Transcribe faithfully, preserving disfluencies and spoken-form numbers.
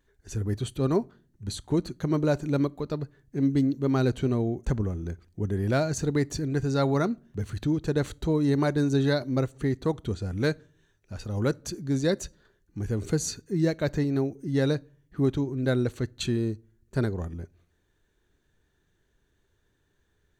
እስር ቤት ውስጥ ሆኖ ብስኩት ከመብላት ለመቆጠብ እምቢኝ በማለቱ ነው ተብሏል። ወደ ሌላ እስር ቤት እንደተዛወረም በፊቱ ተደፍቶ የማደንዘዣ መርፌ ተወግቶ ሳለ ለአስራ ሁለት ጊዜያት መተንፈስ እያቃተኝ ነው እያለ ሕይወቱ እንዳለፈች ተነግሯል።